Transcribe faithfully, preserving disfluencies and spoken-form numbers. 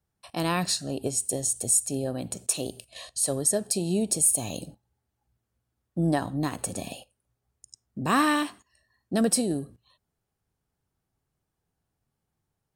And actually, it's just to steal and to take. So it's up to you to say, no, not today. Bye. Number two,